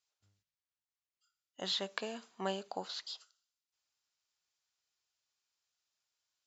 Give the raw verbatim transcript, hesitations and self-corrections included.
жк маяковский